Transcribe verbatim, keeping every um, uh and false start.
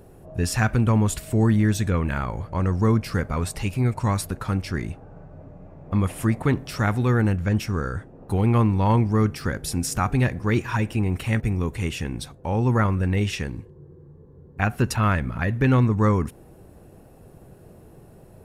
This happened almost four years ago now, on a road trip I was taking across the country. I'm a frequent traveler and adventurer, going on long road trips and stopping at great hiking and camping locations all around the nation. At the time, I'd been on the road